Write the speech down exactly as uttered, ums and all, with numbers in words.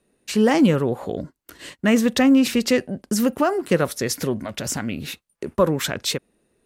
silenie ruchu. Najzwyczajniej w świecie zwykłemu kierowcy jest trudno czasami poruszać się.